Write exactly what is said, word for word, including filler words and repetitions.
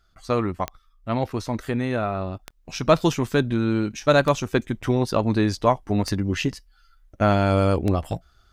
Pour ça, le, enfin, vraiment, il faut s'entraîner à... Je suis pas trop sur le fait de... Je suis pas d'accord sur le fait que tout le monde sait raconter des histoires. Pour moi, c'est du bullshit. Euh, on l'apprend.